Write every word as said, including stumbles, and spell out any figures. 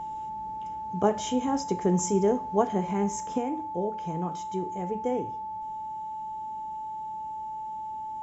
But she has to consider what her hands can or cannot do every day.